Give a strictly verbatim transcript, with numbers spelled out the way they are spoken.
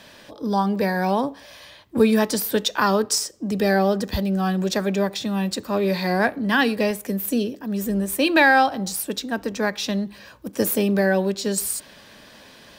long barrel where you had to switch out the barrel depending on whichever direction you wanted to color your hair. Now you guys can see I'm using the same barrel and just switching out the direction with the same barrel, which is